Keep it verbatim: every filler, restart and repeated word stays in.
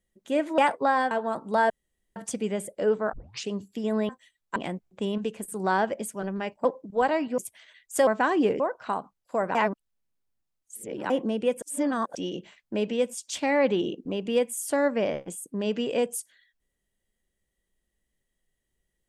give, get love. I want love to be this overarching feeling and theme, because love is one of my, quote, what are yours? So our values, your core values. Maybe it's honesty, maybe it's charity, maybe it's service, maybe it's